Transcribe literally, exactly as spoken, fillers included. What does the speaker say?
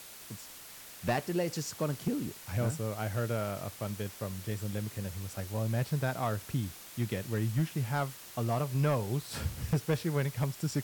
it's, bad delay is just gonna kill you. I huh? also I heard a, a fun bit from Jason Lemkin, and he was like, well, imagine that R F P you get where you usually have a lot of no's, especially when it comes to